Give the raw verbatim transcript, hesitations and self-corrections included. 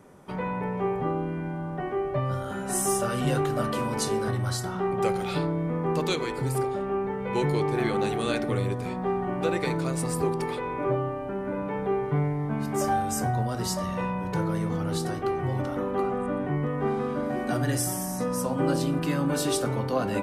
最悪な気持ちになりました。だから例えばいかがですか？僕をテレビは何もないところに入れて誰かに観察しておくとか。普通そこまでして疑いを晴らしたいと思うだろうか。ダメです。そんな人権を無視したことはでき